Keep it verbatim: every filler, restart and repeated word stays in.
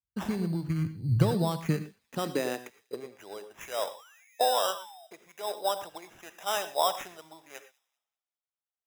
see the movie, go watch it, come back, and enjoy the show. Or, if you don't want to waste your time watching the movie